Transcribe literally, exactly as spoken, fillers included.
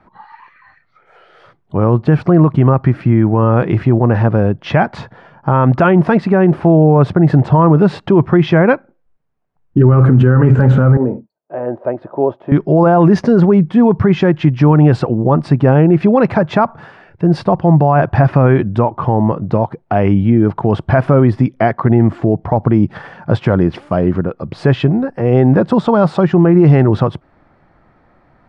Well, definitely look him up if you uh, if you want to have a chat. Um, Dane, thanks again for spending some time with us. Do appreciate it. You're welcome, Jeremy. Thanks for having me. And thanks, of course, to all our listeners. We do appreciate you joining us once again. If you want to catch up, then stop on by at pafo dot com dot a u. Of course, PAFO is the acronym for Property Australia's favourite obsession, and that's also our social media handle. So it's